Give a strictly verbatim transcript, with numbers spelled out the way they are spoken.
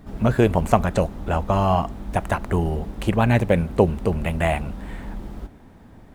เมื่อคืนผมส่องกระจกแล้วก็จับจับดูคิดว่าน่าจะเป็นตุ่มตุ่มแดงๆ